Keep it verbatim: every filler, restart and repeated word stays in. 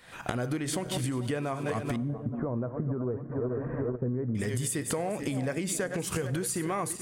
Un adolescent qui vit au Ghana, un pays situé en Afrique de l'Ouest. Samuel, il a dix-sept ans et il a réussi à construire de ses mains